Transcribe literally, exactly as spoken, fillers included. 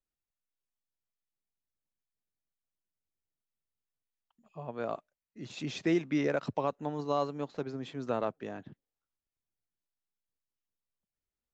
Abi ya, iş, iş değil, bir yere kapak atmamız lazım, yoksa bizim işimiz de harap yani.